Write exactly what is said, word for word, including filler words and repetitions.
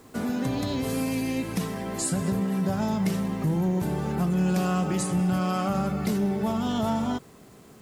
Sa damdamin ko ang labis na tuwa.